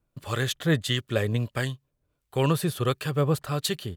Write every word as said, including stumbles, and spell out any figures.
ଫରେଷ୍ଟ୍‌ରେ jeep lining ପାଇଁ କୌଣସି ସୁରକ୍ଷା ବ୍ୟବସ୍ଥା ଅଛି କି?